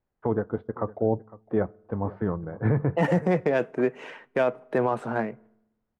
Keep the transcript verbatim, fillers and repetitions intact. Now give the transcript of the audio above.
省略して書こうってやってますよね。やって、やってます。はい。